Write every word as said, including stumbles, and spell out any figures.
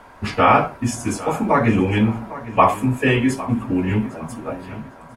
Dem Staat ist es offenbar gelungen, waffenfähiges Plutonium anzureichern.